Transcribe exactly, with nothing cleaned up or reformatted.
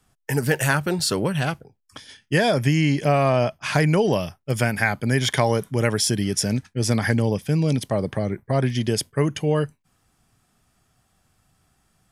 an event happened. So what happened? Yeah, the uh, Heinola event happened. They just call it whatever city it's in. It was in Heinola, Finland. It's part of the Prod- Prodigy Disc Pro Tour.